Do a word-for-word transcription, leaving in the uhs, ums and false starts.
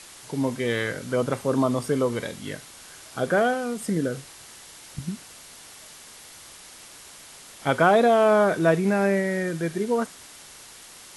como que de otra forma no se lograría. Acá similar. Uh-huh. Acá era la harina de, de trigo